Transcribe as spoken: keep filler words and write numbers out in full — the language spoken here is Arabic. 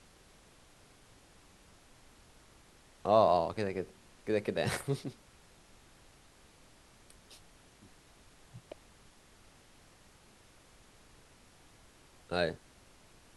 اه اه كده كده كده كده يعني. ايوه